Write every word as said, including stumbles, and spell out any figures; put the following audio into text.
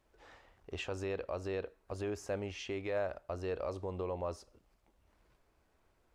És azért, azért az ő személyisége, azért azt gondolom, az